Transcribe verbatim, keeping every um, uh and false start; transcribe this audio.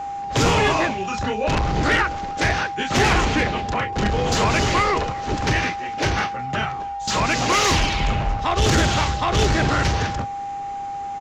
How long will this go on? This is kick a fight we've all Sonic Boom! Anything can happen now. Sonic Boom! Hadouken! Hadouken!